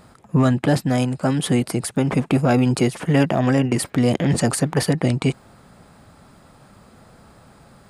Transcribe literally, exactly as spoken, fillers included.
OnePlus nine comes with six point five five inches Flat AMOLED display and success pressure twenty.